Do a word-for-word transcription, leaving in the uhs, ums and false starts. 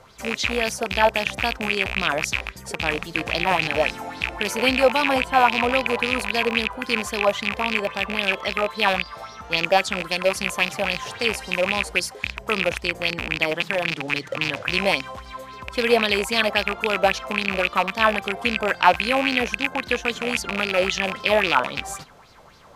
Lucia soldata xtat muriet Mars, së pari ditut e lajmeve. Presidenti Obama i tha homologut rus Vladimir Putin se Washingtoni dhe partnerët evropian janë gatshëm të vendosin sanksione shtesë kundër Moskës për mbështetjen ndaj referendumit në Krime. Qeveria maleziane ka kërkuar bashkëpunim ndërkombëtar në kërkim për avionin e zhdukur të shoqërisë Malaysian Airlines.